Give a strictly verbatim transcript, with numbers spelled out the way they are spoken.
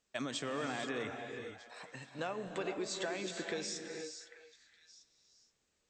Mature now, did he? No, but it was strange because